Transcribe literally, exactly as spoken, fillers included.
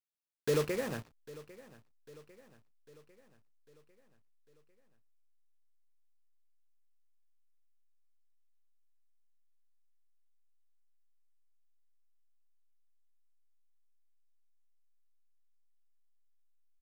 de lo que gana, de lo que gana, de lo que gana, de lo que gana, de lo que gana, de lo que gana.